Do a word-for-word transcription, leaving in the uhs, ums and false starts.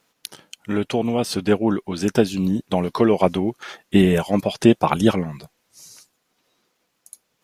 Le tournoi se déroule aux États-Unis dans le Colorado et est remporté par l'Irlande.